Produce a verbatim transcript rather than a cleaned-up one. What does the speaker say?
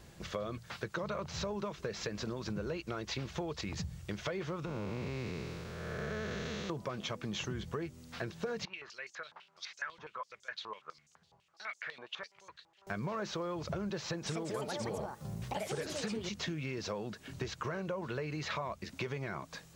firm, the Goddards sold off their Sentinels in the late nineteen forties in favour of the bunch up in Shrewsbury, and thirty years later, nostalgia got the better of them. Out came the checkbook, and Morris Oils owned a Sentinel once more. But at seventy-two years old, this grand old lady's heart is giving out.